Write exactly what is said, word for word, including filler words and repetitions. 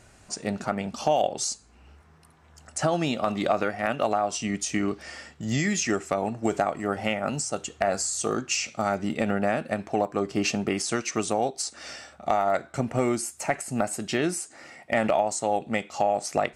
incoming calls. Tell Me, on the other hand, allows you to use your phone without your hands, such as search uh, the internet and pull up location-based search results, uh, compose text messages, and also make calls like